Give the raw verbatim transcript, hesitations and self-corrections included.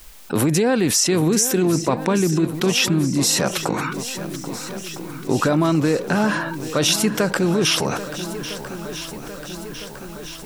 В идеале все выстрелы попали бы точно в десятку. У команды А почти так и вышло.